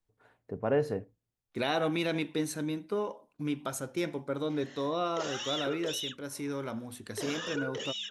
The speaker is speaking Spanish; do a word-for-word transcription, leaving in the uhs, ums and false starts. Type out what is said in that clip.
¿Te parece? Claro, mira, mi pensamiento, mi pasatiempo, perdón, de toda, de toda la vida siempre ha sido la música. Siempre me ha gustado.